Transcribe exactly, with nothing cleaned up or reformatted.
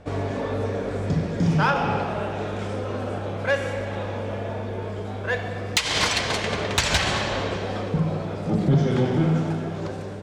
Stop. Press. Break.